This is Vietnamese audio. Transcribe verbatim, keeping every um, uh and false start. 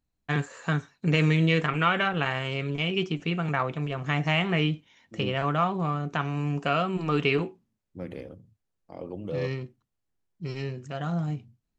À, kh đem như như Thẩm nói đó là em nháy cái chi phí ban đầu trong vòng hai tháng đi thì Ừ, đâu đó ờ, tầm cỡ mười triệu. mười triệu. Ờ, cũng được. Ừ, ừ, cỡ đó thôi.